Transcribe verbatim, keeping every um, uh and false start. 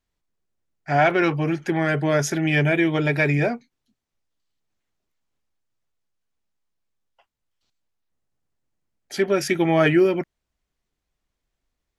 Ah, pero por último me puedo hacer millonario con la caridad. Sí, pues así como ayuda. por-